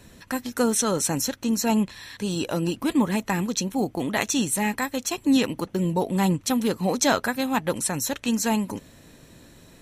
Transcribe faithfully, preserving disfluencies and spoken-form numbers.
các cái cơ sở sản xuất kinh doanh, thì ở nghị quyết một hai tám của chính phủ cũng đã chỉ ra các cái trách nhiệm của từng bộ ngành trong việc hỗ trợ các cái hoạt động sản xuất kinh doanh.